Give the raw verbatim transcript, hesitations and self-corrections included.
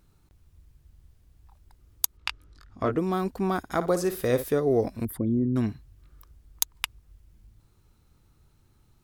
Odumankuma abɔdze fɛɛfɛw wɔ mfonyin no mu.